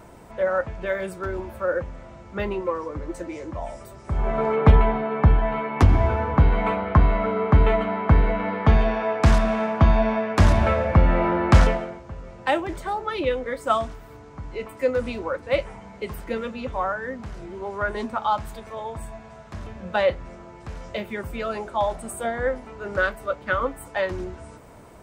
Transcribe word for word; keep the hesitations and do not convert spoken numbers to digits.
there there is room for many more women to be involved. I would tell my younger self, it's gonna be worth it. It's gonna be hard. You will run into obstacles, but if you're feeling called to serve, then that's what counts. And